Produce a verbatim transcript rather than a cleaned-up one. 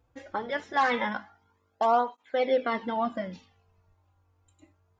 On this line are operated by Northern.